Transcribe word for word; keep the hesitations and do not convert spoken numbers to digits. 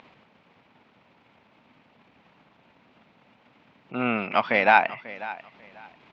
อืมโอเคได้โอเคได้